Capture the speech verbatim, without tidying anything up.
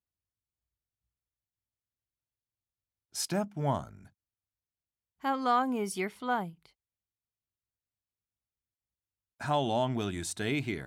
Step one. How long is your flight? How long will you stay here?